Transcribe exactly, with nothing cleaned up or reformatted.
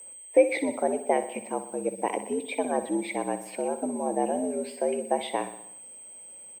فکر میکنید در کتاب‌های بعدی چقدر میشود سراغ مادران روستایی و شهر